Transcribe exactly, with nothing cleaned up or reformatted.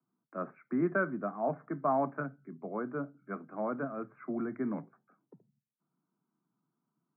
Das später wieder aufgebaute Gebäude wird heute als Schule genutzt.